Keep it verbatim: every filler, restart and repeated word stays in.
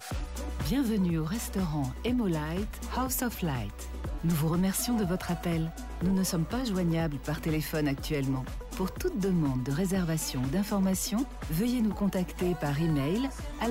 Bienvenue au restaurant Emolite House of Light. Nous vous remercions de votre appel. Nous ne sommes pas joignables par téléphone actuellement. Pour toute demande de réservation ou d'information, veuillez nous contacter par email à